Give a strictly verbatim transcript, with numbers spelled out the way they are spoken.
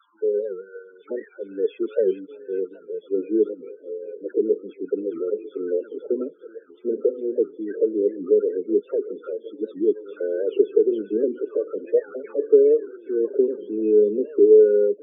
شرح الشيخين الوزير مكلف في بالنسبة لرئيس الحكومة من تأمين التي يخلي الوزارة هذه تحكم في جزئيات تستغل بمنطقة حتى يكون في مثل